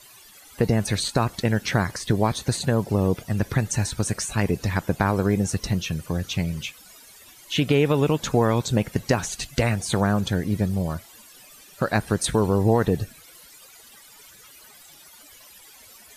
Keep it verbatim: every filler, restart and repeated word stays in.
The dancer stopped in her tracks to watch the snow globe, and the princess was excited to have the ballerina's attention for a change. She gave a little twirl to make the dust dance around her even more. Her efforts were rewarded.